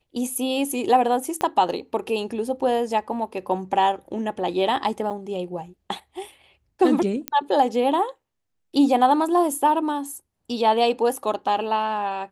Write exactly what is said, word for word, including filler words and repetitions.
Y sí, sí, la verdad sí está padre, porque incluso puedes ya como que comprar una playera, ahí te va un D I Y. Compras Ok. una playera y ya nada más la desarmas y ya de ahí puedes cortarla